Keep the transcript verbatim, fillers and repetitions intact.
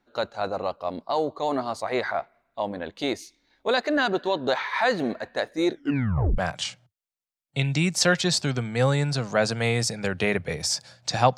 هذا الرقم أو كونها صحيحة أو من الكيس، ولكنها بتوضح حجم التأثير. Match. Indeed searches through the millions of resumes in their database to help